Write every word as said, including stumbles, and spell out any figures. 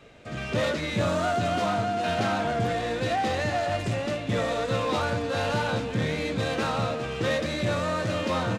Baby, you're the one that I really miss. You're the one that I'm dreaming of. Baby, you're the one.